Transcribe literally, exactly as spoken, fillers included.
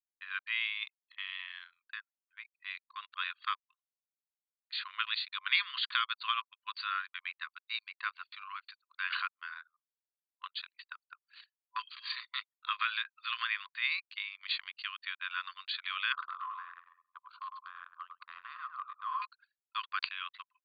אני קונטרה יפה פה, שאומר לי שגם אני מושקע בצורה לא פרופורציונלית במיטב, אני מיטב אפילו לא אוהבת נקודה אחד מההון שלי, סתם סתם. אבל זה לא מעניין אותי, כי מי שמכיר אותי יודע לאן ההון שלי הולך, לא לבחור בדברים כאלה, אבל לדאוג, לא אכפת לי להיות לא פרופורציונלית.